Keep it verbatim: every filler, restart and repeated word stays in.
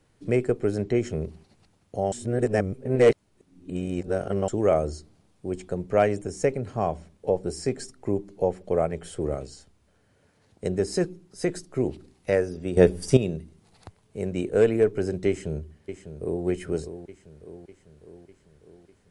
make a presentation on the surahs, which comprise the second half of the sixth group of Quranic surahs. In the sixth, sixth group, as we have seen in the earlier presentation, which was